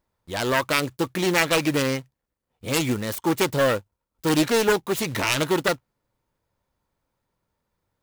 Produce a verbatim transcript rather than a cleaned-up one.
ह्या लोकांक तकली ना काय कितें? हें युनेस्कोचें थळ, तरीकय लोक कशी घाण करतात.